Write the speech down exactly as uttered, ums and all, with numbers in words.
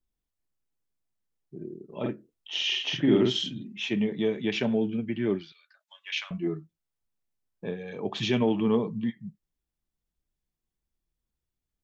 Ee, Çıkıyoruz. İşte yaşam olduğunu biliyoruz zaten. Yaşam diyorum. Ee, oksijen olduğunu